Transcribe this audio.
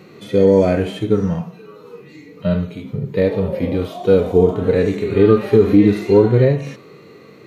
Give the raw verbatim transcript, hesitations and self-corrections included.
jou wel rustiger, maar um, ik heb tijd om video's te voor te bereiden. Ik heb redelijk veel video's voorbereid.